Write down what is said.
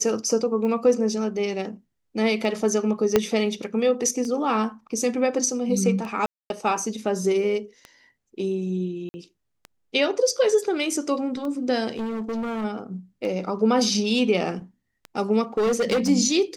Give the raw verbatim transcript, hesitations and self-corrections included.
Se eu, se eu tô com alguma coisa na geladeira, né, e quero fazer alguma coisa diferente pra comer, eu pesquiso lá. Porque sempre vai aparecer uma receita Sim. rápida, fácil de fazer. E, e outras coisas também, se eu tô com dúvida em alguma, é, alguma gíria, alguma coisa, eu Uhum. digito